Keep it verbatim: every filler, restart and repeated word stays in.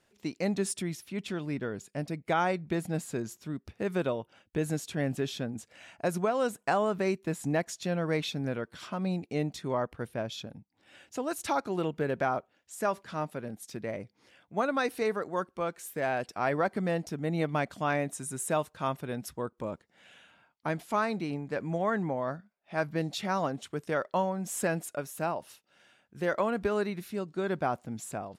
the industry's future leaders and to guide businesses through pivotal business transitions, as well as elevate this next generation that are coming into our profession. So let's talk a little bit about self-confidence today. One of my favorite workbooks that I recommend to many of my clients is the Self-Confidence Workbook. I'm finding that more and more have been challenged with their own sense of self, their own ability to feel good about themselves.